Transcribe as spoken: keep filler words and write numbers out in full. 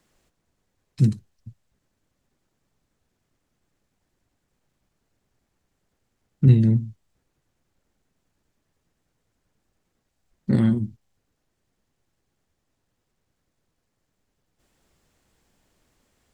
Hum. Hum. Hum.